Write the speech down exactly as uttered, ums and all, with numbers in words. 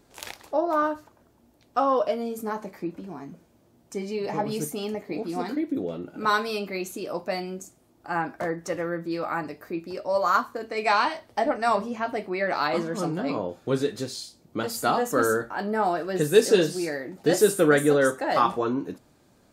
Olaf. Oh, and he's not the creepy one. Did you what have you the, seen the creepy one? The creepy one? Mommy and Gracie opened um, or did a review on the creepy Olaf that they got. I don't know. He had like weird eyes oh, or something. No. Was it just messed this, up this or was, uh, no? It was. Because this it is was weird. This, this is the regular pop one. It's